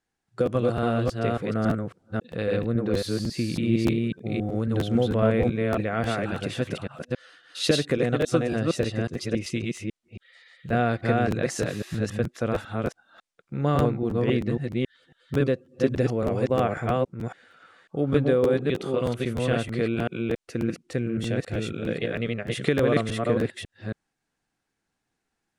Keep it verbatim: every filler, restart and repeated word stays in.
قبلها استخدام ويندوز سي اي وويندوز موبايل اللي عاش على فترة. الشركة اللي نقصدها شركة اتش تي سي، لكن للأسف الفترة ما أقول بعيدة بدأت تدهور أوضاعها، وبدأوا يدخلون في مشاكل تل تل مشاكل يعني من مشكلة ولا مشكلة.